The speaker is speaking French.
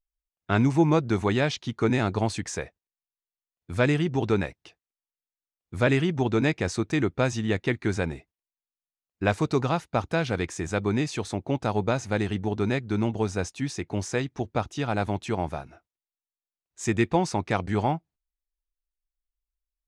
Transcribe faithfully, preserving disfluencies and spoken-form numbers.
Un nouveau mode de voyage qui connaît un grand succès. Valérie Bourdonnec. Valérie Bourdonnec a sauté le pas il y a quelques années. La photographe partage avec ses abonnés sur son compte arobase Valérie Bourdonnec de nombreuses astuces et conseils pour partir à l'aventure en van. Ses dépenses en carburant.